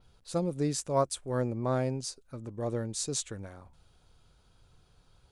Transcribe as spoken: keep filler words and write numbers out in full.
Some of these thoughts were in the minds of the brother and sister now.